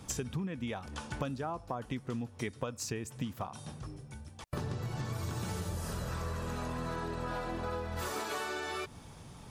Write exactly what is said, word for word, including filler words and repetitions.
सिद्धू ने दिया पंजाब पार्टी प्रमुख के पद से इस्तीफा।